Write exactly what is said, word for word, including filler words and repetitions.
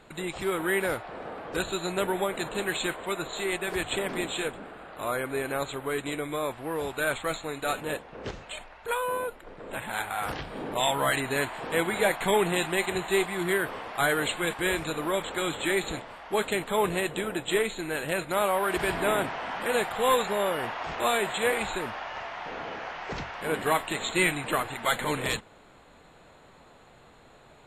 D Q Arena. This is the number one contendership for the C A W Championship. I am the announcer Wade Needham of World Wrestling dot net. Blog. Alrighty then, and we got Conehead making his debut here. Irish whip in, to the ropes goes Jason. What can Conehead do to Jason that has not already been done? And a clothesline by Jason. And a dropkick, standing dropkick by Conehead.